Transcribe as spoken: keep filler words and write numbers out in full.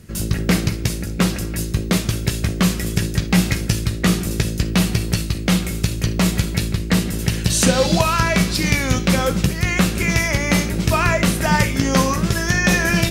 So why'd you go picking fights that you'll lose?